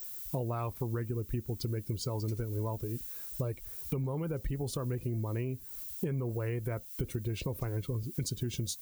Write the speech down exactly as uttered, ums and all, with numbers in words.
allow for regular people to make themselves independently wealthy. Like, the moment that people start making money in the way that the traditional financial institutions